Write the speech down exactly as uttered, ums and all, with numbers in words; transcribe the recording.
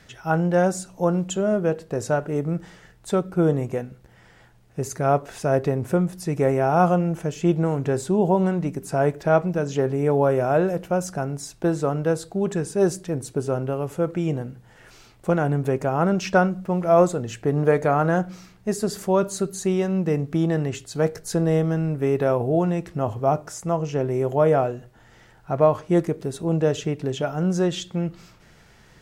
anders und wird deshalb eben zur Königin. Es gab seit den fünfziger Jahren verschiedene Untersuchungen, die gezeigt haben, dass Gelée Royale etwas ganz besonders Gutes ist, insbesondere für Bienen. Von einem veganen Standpunkt aus, und ich bin Veganer, ist es vorzuziehen, den Bienen nichts wegzunehmen, weder Honig noch Wachs noch Gelée Royale. Aber auch hier gibt es unterschiedliche Ansichten.